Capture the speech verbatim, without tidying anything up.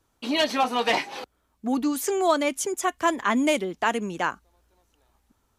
모두 승무원의 침착한 안내를 따릅니다.